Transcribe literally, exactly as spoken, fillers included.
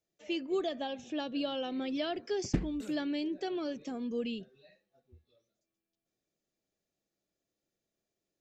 La figura del flabiol a Mallorca es complementa amb el tamborí.